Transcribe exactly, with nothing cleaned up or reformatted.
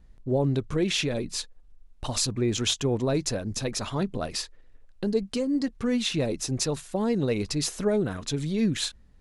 One depreciates, possibly is restored later and takes a high place, and again depreciates until finally it is thrown out of use.